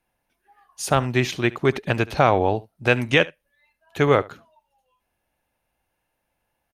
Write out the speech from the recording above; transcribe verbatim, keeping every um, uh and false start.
Some dish liquid and a towel, then get to work.